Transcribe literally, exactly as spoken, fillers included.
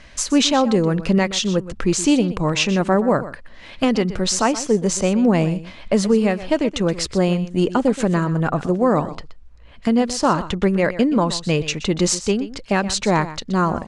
we shall do in connection with the preceding portion of our work, and in precisely the same way as we have hitherto explained the other phenomena of the world, and have sought to bring their inmost nature to distinct, abstract knowledge.